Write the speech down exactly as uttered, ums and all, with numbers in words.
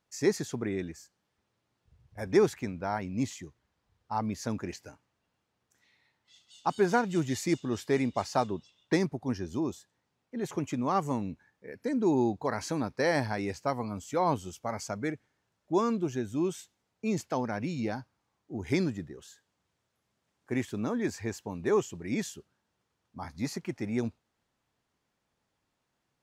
descesse sobre eles. É Deus quem dá início à missão cristã. Apesar de os discípulos terem passado tempo com Jesus, eles continuavam eh, tendo o coração na terra e estavam ansiosos para saber quando Jesus instauraria o reino de Deus. Cristo não lhes respondeu sobre isso, mas disse que teriam